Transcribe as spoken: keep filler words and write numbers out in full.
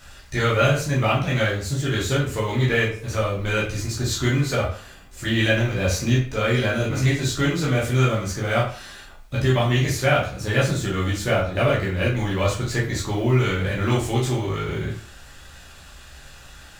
Det har jo været sådan en vandring, og jeg synes jo, det er synd for unge i dag, altså med at de sådan skal skynde sig, fordi et eller andet med deres snit og et eller andet. Man skal ikke skynde sig med at finde ud af, hvad man skal være. Og det er jo bare mega svært. Altså jeg synes jo, det var vildt svært. Jeg var igennem alt muligt, også på teknisk skole, analog foto, øh,